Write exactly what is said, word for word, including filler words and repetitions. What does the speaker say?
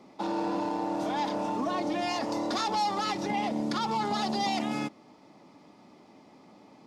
Right there! Come on, right there! Come on, right there!